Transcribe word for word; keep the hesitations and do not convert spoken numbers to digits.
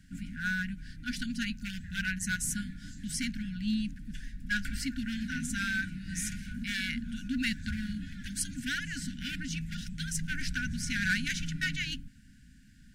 ferroviário, nós estamos aí com a paralisação do Centro Olímpico, da, do Cinturão das Águas, é, do, do metrô. Então são várias obras de importância para o estado do Ceará e a gente pede aí